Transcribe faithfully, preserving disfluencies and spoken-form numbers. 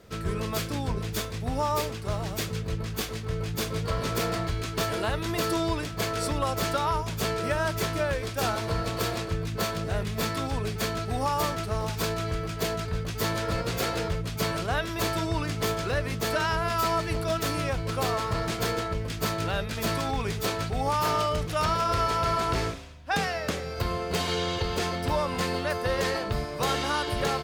Kylmä tuuli puhaltaa, lämmin tuuli sulattaa jätköitä. Lämmin tuuli puhaltaa, lämmin tuuli levittää aavikon hiekkaa. Lämmin tuuli puhaltaa. Hei! Tuo mun eteen vanhat ja